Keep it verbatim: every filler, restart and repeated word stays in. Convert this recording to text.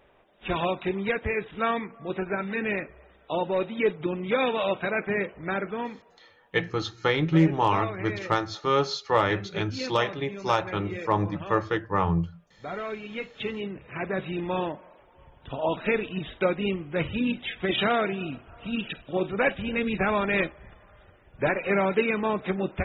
که حاکمیت اسلام متضمن آبادی دنیا و آخرت مردم. It was faintly marked with transverse stripes and slightly flattened from the perfect round. برای یک چنین هدفی ما تا آخر ایستادیم و هیچ فشاری، هیچ قدرتی نمیتوانه در اراده ما که مت